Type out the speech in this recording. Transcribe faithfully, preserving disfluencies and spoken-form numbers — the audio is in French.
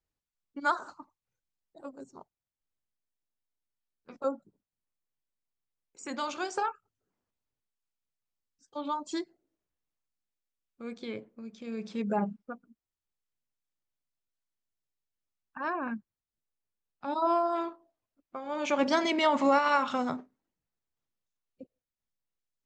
Non, heureusement. Faut- C'est dangereux ça? Ils sont gentils? Ok, ok, ok, bah. Ah, oh, oh, j'aurais bien aimé en voir.